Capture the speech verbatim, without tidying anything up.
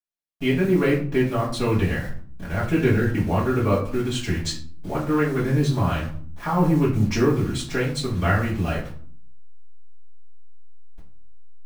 He at any rate did not so dare, and after dinner he wandered about through the streets, wondering within his mind how he would endure the restraints of married life.